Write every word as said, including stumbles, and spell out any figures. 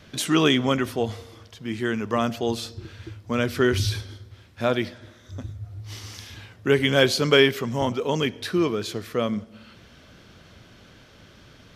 It's really wonderful to be here in the Braunfels. When I first, howdy, recognized somebody from home, only two of us are from